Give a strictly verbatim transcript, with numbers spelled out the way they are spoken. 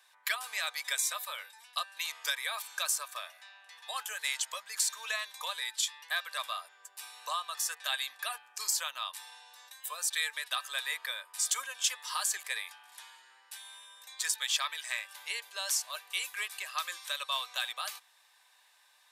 कामयाबी का सफर, अपनी दरियाफ्त का सफर। Modern age public school and college Abbottabad, बामकसद तालीम का दूसरा नाम। फर्स्ट ईयर में दाखिला लेकर स्टूडेंटशिप हासिल करें, जिसमें शामिल हैं ए प्लस और ए ग्रेड के हामिल तलबा और तालिबात